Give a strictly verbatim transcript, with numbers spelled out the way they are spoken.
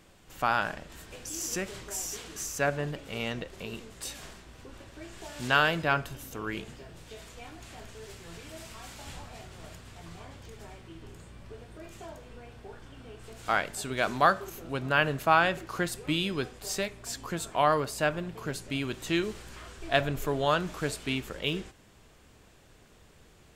five, six, seven, and eight. Nine down to three. Alright, so we got Mark with nine and five, Chris B with six, Chris R with seven, Chris B with two, Evan for one, Chris B for eight.